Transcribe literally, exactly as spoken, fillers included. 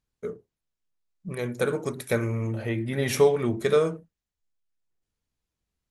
يعني تقريبا كنت كان هيجيلي شغل وكده.